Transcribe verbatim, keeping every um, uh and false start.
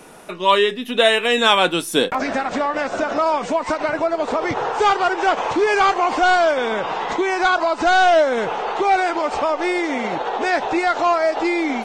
قایدی تو دقیقه نود و سه از این طرف یاران استقلال فرصت برای گل مساوی، ضربه میزنه توی دروازه، توی دروازه گل مساوی مهدی قایدی.